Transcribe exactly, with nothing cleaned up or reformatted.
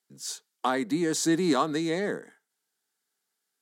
Idea City on the Air.